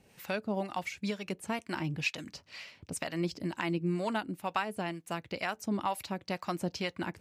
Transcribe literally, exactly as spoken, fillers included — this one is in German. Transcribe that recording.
Bevölkerung auf schwierige Zeiten eingestimmt. Das werde nicht in einigen Monaten vorbei sein, sagte er zum Auftakt der konzertierten Aktion